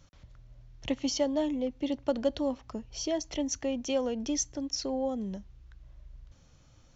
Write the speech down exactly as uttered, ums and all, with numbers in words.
Профессиональная переподготовка. Сестринское дело дистанционно.